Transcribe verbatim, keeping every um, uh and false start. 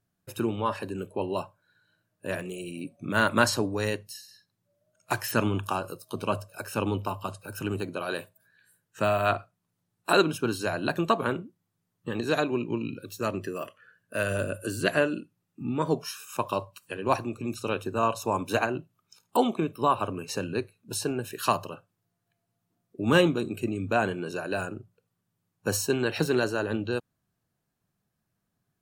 تلوم واحد انك والله يعني ما ما سويت اكثر من قدراتك، اكثر من طاقتك، اكثر مما تقدر عليه. فهذا بالنسبه للزعل. لكن طبعا يعني زعل والاعتذار انتظار. آه الزعل ما هو فقط يعني الواحد ممكن ينتظر اعتذار سواء بزعل او ممكن يتظاهر انه يسلك بس انه في خاطره، وما يمكن ينبان انه زعلان بس ان الحزن لا زال عنده.